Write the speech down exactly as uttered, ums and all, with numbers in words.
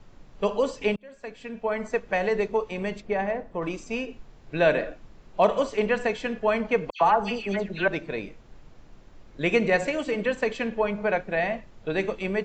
तो उस intersection point से पहले देखो इमेज क्या है, थोड़ी सी ब्लर है, और उस इंटरसेक्शन पॉइंट के बाद भी इमेज ब्लर दिख रही है। लेकिन जैसे ही उस इंटरसेक्शन पॉइंट पे रख रहे हैं तो देखो इमेज